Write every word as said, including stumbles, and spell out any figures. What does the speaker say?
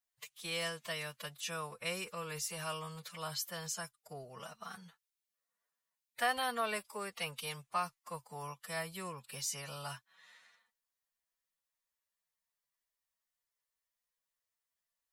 kieltä, jota Joe ei olisi halunnut lastensa kuulevan. Tänään oli kuitenkin pakko kulkea julkisilla.